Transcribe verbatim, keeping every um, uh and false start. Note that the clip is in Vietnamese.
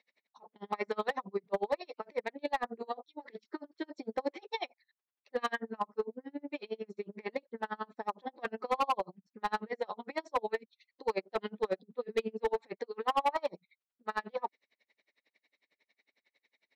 học ngoài giờ ấy, học buổi tối thì có thể vẫn đi làm được, nhưng mà cái chương chương trình tôi thích ấy là nó cứ bị dính đến lịch là phải học trong tuần cơ. Mà bây giờ ông biết rồi, tuổi tầm tuổi tuổi mình rồi phải tự lo ấy, mà đi học